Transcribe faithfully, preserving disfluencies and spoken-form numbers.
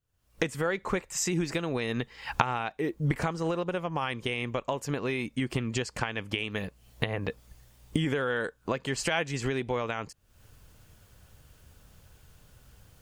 It's very quick to see who's going to win. Uh, it becomes a little bit of a mind game, but ultimately you can just kind of game it. And either, like, your strategies really boil down to